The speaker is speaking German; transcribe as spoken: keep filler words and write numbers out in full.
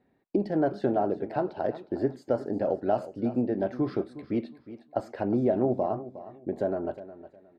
Internationale Bekanntheit besitzt das in der Oblast liegende Naturschutzgebiet Askanija Nowa mit seiner